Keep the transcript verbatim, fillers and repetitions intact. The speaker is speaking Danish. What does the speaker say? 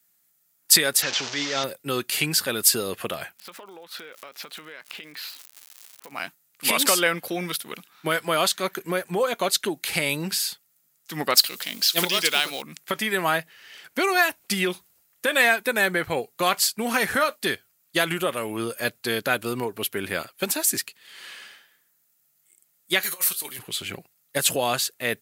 til at tatovere noget Kings-relateret på dig. Så får du lov til at tatovere Kings på mig. Du må Kings? Også godt lave en krone, hvis du vil. Må jeg, må jeg også godt, må jeg, må jeg godt skrive Kangs? Du må godt skrive Kangs, fordi det er dig, Morten. Fordi det er mig. Ved du hvad? Deal. Den er, den er jeg med på. Godt. Nu har I hørt det. Jeg lytter derude, at uh, der er et vedmål på spil her. Fantastisk. Jeg kan godt forstå din frustration. Jeg tror også, at